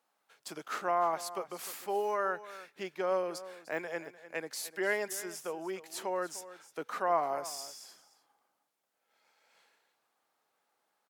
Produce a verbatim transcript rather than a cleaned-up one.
to the cross, but before he goes and, and, and experiences the week towards the cross,